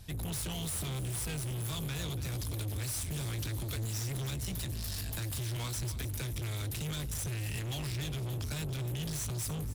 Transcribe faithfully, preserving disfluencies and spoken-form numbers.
Et conscience du seize au vingt mai au théâtre de Bressuire avec la compagnie Zygomatic qui jouera ses spectacles Climax et Manger devant près de mille cinq cents